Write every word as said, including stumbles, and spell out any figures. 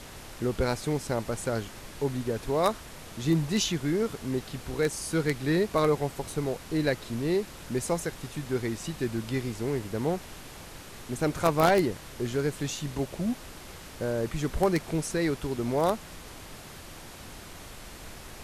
L'opération, c'est un passage obligatoire. J'ai une déchirure, mais qui pourrait se régler par le renforcement et la kiné, mais sans certitude de réussite et de guérison, évidemment. Mais ça me travaille, je réfléchis beaucoup, euh, et puis je prends des conseils autour de moi.